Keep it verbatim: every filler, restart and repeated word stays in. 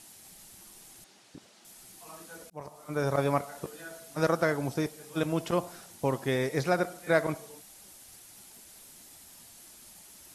de Radio Marca Asturias, una derrota que, como usted dice, duele mucho porque es la tercera con